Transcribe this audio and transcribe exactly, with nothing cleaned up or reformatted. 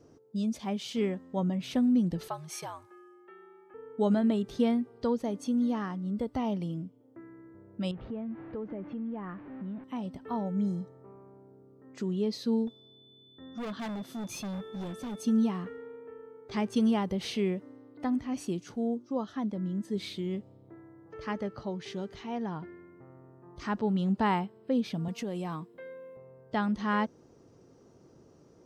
您才是我们生命的方向。我们每天都在惊讶您的带领，每天都在惊讶您爱的奥秘。主耶稣，若翰的父亲也在惊讶，他惊讶的是，当他写出若翰的名字时，他的口舌开了。他不明白为什么这样。当他